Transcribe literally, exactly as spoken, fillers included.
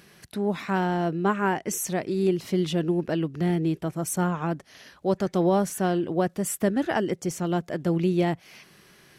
مفتوحة مع إسرائيل في الجنوب اللبناني تتصاعد وتتواصل وتستمر الاتصالات الدولية.